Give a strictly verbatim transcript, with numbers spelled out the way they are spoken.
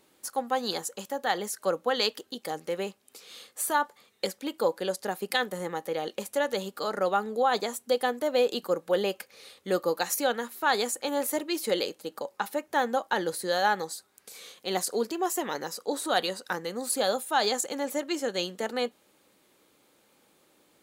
compañías estatales Corpoelec y CanTV. Saab explicó que los traficantes de material estratégico roban guayas de CanTV y Corpoelec, lo que ocasiona fallas en el servicio eléctrico, afectando a los ciudadanos. En las últimas semanas, usuarios han denunciado fallas en el servicio de Internet